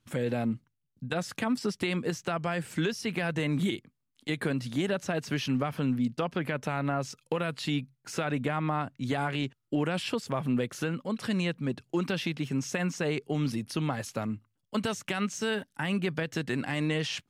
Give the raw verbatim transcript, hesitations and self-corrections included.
Feldern. Das Kampfsystem ist dabei flüssiger denn je. Ihr könnt jederzeit zwischen Waffen wie Doppelkatanas, Odachi, Ksarigama, Yari oder Schusswaffen wechseln und trainiert mit unterschiedlichen Sensei, um sie zu meistern. Und das Ganze eingebettet in eine